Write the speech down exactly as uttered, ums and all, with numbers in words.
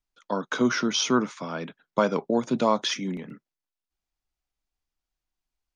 are kosher certified by the Orthodox Union.